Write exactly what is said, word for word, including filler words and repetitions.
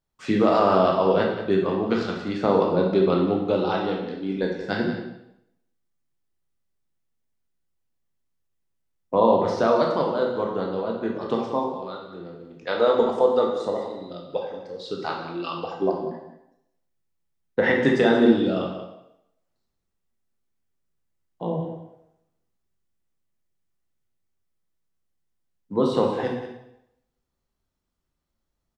في بقى اوقات بيبقى موجة خفيفة واوقات بيبقى الموجة العالية الجميلة دي، فاهم؟ اه بس اوقات واوقات برضه، يعني اوقات بيبقى تحفة واوقات بيبقى جميل. يعني انا بفضل بصراحة البحر المتوسط عن البحر الاحمر في حتة يعني ال اه بص هو في حتة